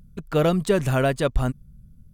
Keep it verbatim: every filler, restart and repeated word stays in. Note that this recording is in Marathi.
करमच्या झाडाच्या फां